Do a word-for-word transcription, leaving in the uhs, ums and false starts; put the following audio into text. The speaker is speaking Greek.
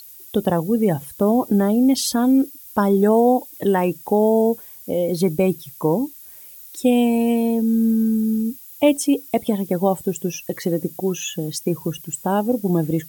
το τραγούδι αυτό να είναι σαν παλιό λαϊκό ε, ζεμπέκικο και έτσι έπιασα κι εγώ αυτούς τους εξαιρετικούς στίχους του Σταύρου που με βρίσκουν